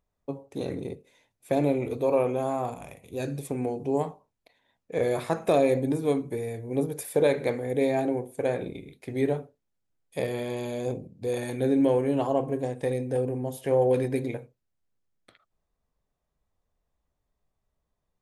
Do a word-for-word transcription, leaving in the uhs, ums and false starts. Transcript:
بالظبط يعني فعلا الإدارة لها يد في الموضوع. آه، حتى بالنسبة بمناسبة الفرق الجماهيرية يعني والفرق الكبيرة. آه، ده نادي المقاولين العرب رجع تاني الدوري المصري هو وادي دجلة.